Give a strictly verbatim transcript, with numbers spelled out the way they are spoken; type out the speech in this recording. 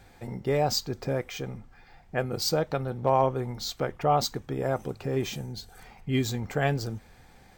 gas detection, and the second involving spectroscopy applications using transit